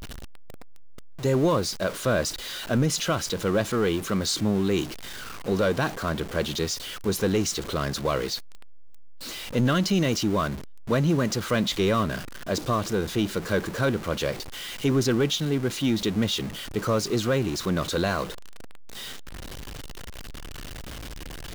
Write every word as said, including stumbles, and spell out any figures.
There was, at first, a mistrust of a referee from a small league, although that kind of prejudice was the least of Klein's worries. In nineteen eighty-one, when he went to French Guiana as part of the FIFA Coca-Cola project, he was originally refused admission because Israelis were not allowed.